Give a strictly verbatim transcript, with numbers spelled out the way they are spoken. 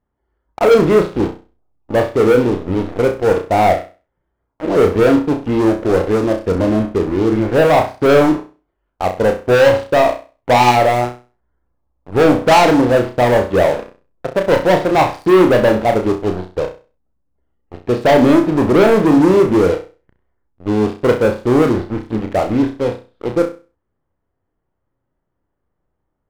Além disso, nós queremos nos reportar um evento que ocorreu na semana anterior em relação à proposta para voltarmos às salas de aula. Essa proposta nasceu da bancada de oposição, especialmente do grande líder dos professores, dos sindicalistas,